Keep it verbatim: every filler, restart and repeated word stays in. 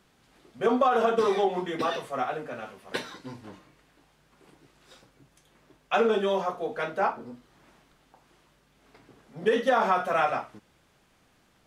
memba hadoro go munde ma to fara alin kana to fara alga nyo hako kanta mbeja hatarala